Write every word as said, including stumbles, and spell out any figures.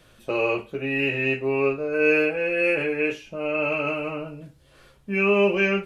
of tribulation, you will